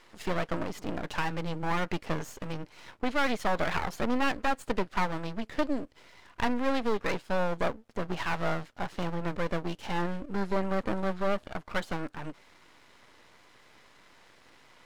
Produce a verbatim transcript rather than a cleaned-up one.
feel like I'm wasting our time anymore because, I mean, we've already sold our house. I mean, that that's the big problem. I mean, we couldn't, I'm really, really grateful that, that we have a, a family member that we can move in with and live with. Of course, I'm, I'm